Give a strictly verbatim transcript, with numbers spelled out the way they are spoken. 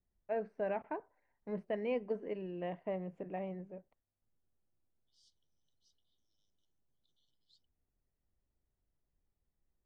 أه بصراحة مستنية الجزء الخامس اللي هينزل.